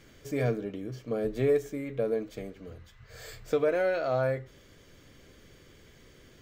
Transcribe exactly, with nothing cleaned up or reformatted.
C has reduced. My J S C doesn't change much. So whenever I